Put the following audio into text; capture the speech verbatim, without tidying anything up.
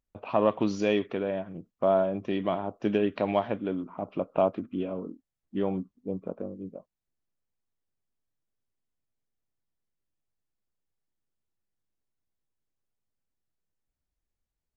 هتحركوا ازاي وكده يعني. فانت بقى هتدعي كام واحد للحفلة بتاعتك دي او اليوم اللي انت هتعمليه ده؟